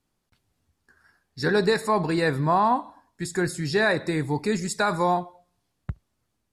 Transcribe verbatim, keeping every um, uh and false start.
Je le défends brièvement, puisque le sujet a été évoqué juste avant.